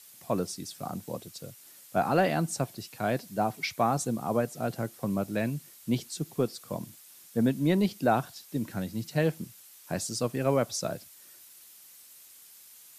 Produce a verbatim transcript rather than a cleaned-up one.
Policies verantwortete. Bei aller Ernsthaftigkeit darf Spaß im Arbeitsalltag von Madeleine nicht zu kurz kommen. Wer mit mir nicht lacht, dem kann ich nicht helfen, heißt es auf ihrer Website.